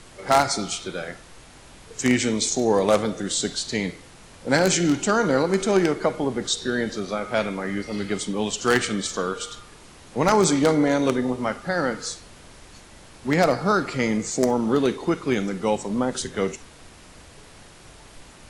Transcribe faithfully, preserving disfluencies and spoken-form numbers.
passage today, Ephesians four, eleven through sixteen. And as you turn there, let me tell you a couple of experiences I've had in my youth. I'm going to give some illustrations first. When I was a young man living with my parents, we had a hurricane form really quickly in the Gulf of Mexico.